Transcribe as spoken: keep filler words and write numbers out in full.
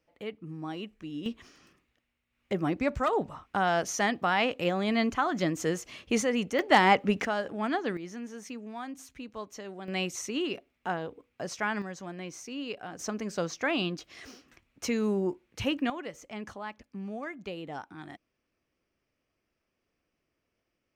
It might be It might be a probe uh, sent by alien intelligences. He said he did that because one of the reasons is he wants people to, when they see uh, astronomers, when they see uh, something so strange, to take notice and collect more data on it.